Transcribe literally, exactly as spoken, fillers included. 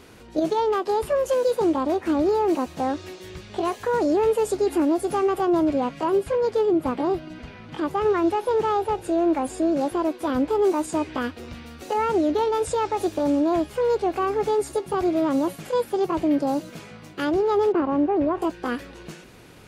유별나게 송중기 생가를 관리해온 것도 그렇고 이혼 소식이 전해지자마자 며느리였던 송혜교 흔적을 가장 먼저 생가에서 지운 것이 예사롭지 않다는 것이었다. 또한 유별난 시아버지 때문에 송혜교가 호된 시집살이를 하며 스트레스를 받은 게 아니냐는 발언도 이어졌다.